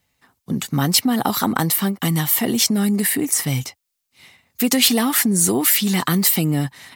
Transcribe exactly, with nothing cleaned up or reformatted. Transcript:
und manchmal auch am Anfang einer völlig neuen Gefühlswelt. Wir durchlaufen so viele Anfänge